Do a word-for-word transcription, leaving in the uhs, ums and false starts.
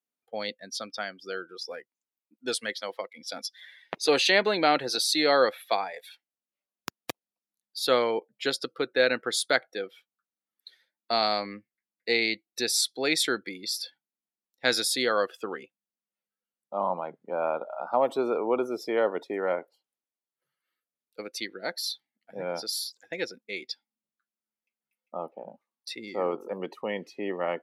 point, and sometimes they're just like, this makes no fucking sense. So a shambling mount has a C R of five. So just to put that in perspective, um, a displacer beast has a C R of three. Oh my god! How much is it? What is the C R of a T-Rex? Of a T-Rex? I think yeah. it's a, I think it's an eight. Okay. T. So it's in between T-Rex